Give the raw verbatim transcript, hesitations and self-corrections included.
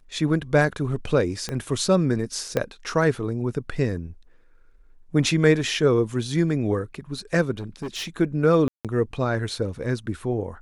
She went back to her place and for some minutes sat trifling with a pen. When she made a show of resuming work, it was evident that she could no longer apply herself as before.